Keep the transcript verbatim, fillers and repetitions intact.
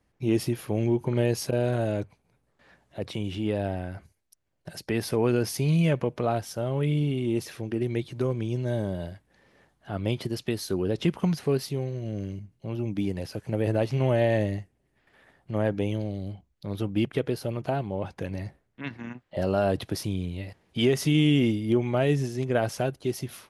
E esse fungo começa a atingir a- as pessoas assim, a população, e esse fungo ele meio que domina a mente das pessoas. É tipo como se fosse um, um zumbi, né? Só que na verdade não é, não é bem um, um zumbi porque a pessoa não tá morta, né? Uhum. Ela, tipo assim. é- E esse. E o mais engraçado é que esse